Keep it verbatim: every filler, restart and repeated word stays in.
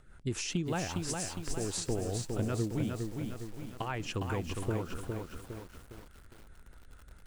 If she lasts, if she lasts poor soul, soul, another week, another week, I shall go before her.